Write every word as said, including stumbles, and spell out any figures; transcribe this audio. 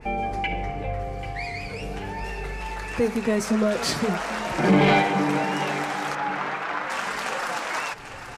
Thank you guys so much.